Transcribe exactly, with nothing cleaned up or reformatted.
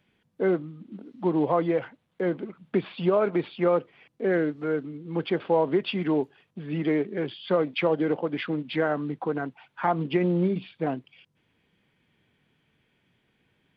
گروه‌های بسیار بسیار متفاوتی رو زیر چادر خودشون جمع میکنن، همگن نیستن.